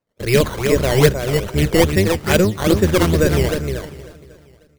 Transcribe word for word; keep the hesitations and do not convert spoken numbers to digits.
Rioja, Tierra, Tierra, dos mil trece, Aro, Luces de la Modernidad.